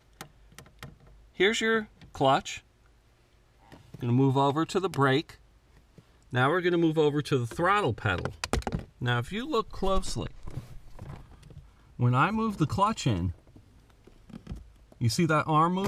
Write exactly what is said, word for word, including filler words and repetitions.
Here's your clutch. I'm going to move over to the brake. Now we're going to move over to the throttle pedal. Now if you look closely, when I move the clutch in, you see that arm move?